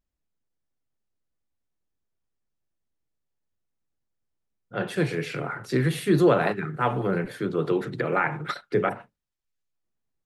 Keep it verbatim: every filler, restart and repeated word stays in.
呃，确实是啊。其实续作来讲，大部分的续作都是比较烂的嘛，对吧？